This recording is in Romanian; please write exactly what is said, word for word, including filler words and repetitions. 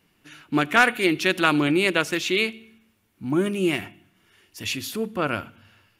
Măcar că e încet la mânie, dar să și mânie, să și supără.